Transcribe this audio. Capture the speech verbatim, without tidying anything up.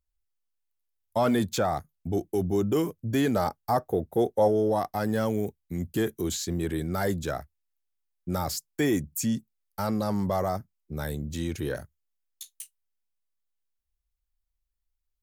Ọnịcha bụ obodo dị n'akụkụ ọwụwa anyanwụ nke osimiri Niger, na steeti Anambra, Nigeria.